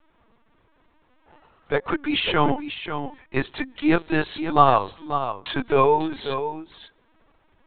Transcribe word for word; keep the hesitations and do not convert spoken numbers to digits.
that could be shown is to give this love to those, those